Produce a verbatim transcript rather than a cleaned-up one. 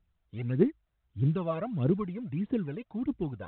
என்னது, இந்த வாரம் மறுபடியும் டீசல் விலை கூட போகுதா?